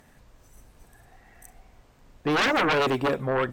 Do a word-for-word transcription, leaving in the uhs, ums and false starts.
The other way to get more